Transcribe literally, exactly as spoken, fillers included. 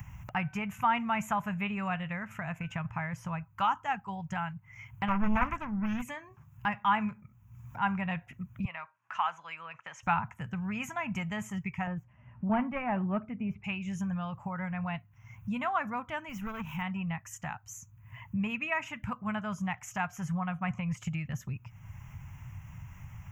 I did find myself a video editor for F H Empires, so I got that goal done. And I remember the reason I, I'm I'm gonna you know causally link this back. That the reason I did this is because one day I looked at these pages in the middle quarter and I went, you know, I wrote down these really handy next steps. Maybe I should put one of those next steps as one of my things to do this week.